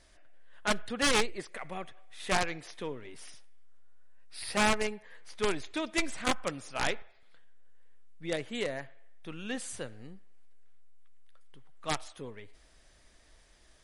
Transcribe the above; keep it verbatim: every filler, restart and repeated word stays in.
And today is about sharing stories. Sharing stories. Two things happens, right? We are here to listen to God's story.